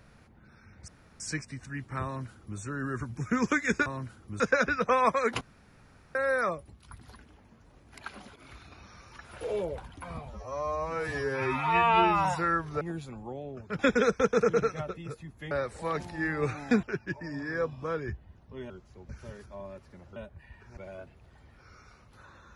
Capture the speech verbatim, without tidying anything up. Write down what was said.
sixty-three pound Missouri River Blue. Look at that dog. Yeah. Oh, oh yeah, you ah. deserve that. Fingers and rolled. Dude, got these two fingers. Uh, fuck oh. you. Yeah, buddy. Look at it. So sorry. Oh, that's gonna hurt. Bad.